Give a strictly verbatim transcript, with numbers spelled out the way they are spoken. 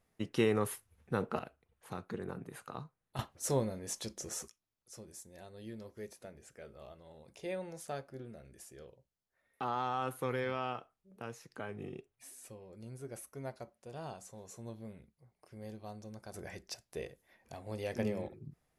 理系のすなんかサークルなんですか？あ、そうなんです。ちょっとそ、そうですね。あの、言うの遅れてたんですけど、あの、軽音のサークルなんですよ。ああー、それで、は確かに。そう、人数が少なかったら、そう、その分、組めるバンドの数が減っちゃって、あ、盛り上がりもうん。